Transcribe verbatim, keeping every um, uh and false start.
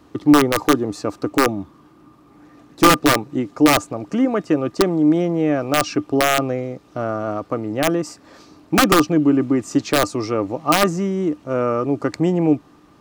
Хоть мы и находимся в таком теплом и классном климате, но тем не менее наши планы э, поменялись. Мы должны были быть сейчас уже в Азии, э, ну как минимум